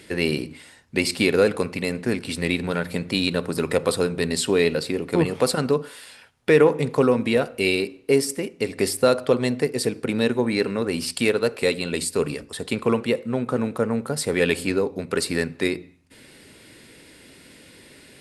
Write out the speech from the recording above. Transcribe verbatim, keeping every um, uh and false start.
de, de izquierda del continente, del kirchnerismo en Argentina, pues de lo que ha pasado en Venezuela, así de lo que ha venido Uf, pasando. Pero en Colombia, eh, este, el que está actualmente, es el primer gobierno de izquierda que hay en la historia. O sea, aquí en Colombia nunca, nunca, nunca se había elegido un presidente